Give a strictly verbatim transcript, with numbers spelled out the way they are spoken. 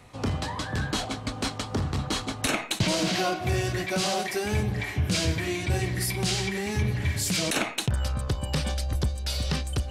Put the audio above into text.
Woke up in the garden very late this morning.